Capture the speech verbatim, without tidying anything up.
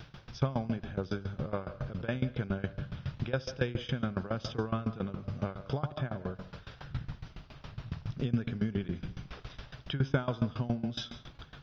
own. It has a, uh, a bank and a gas station and a restaurant and a, a clock tower in the community. two thousand homes